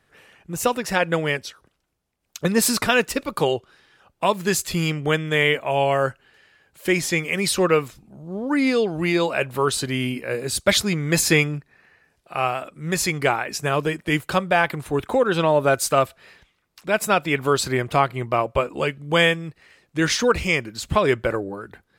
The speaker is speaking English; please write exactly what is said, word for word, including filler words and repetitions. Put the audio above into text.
And the Celtics had no answer. And this is kind of typical of this team when they are facing any sort of real, real adversity, especially missing uh, missing guys. Now, they, they've come back in fourth quarters and all of that stuff. That's not the adversity I'm talking about. But like when they're shorthanded, is probably a better word.